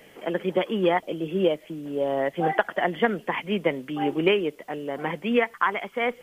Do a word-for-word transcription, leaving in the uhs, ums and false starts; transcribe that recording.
الغذائية اللي هي في في منطقة الجم تحديدا بولاية المهدية على أساس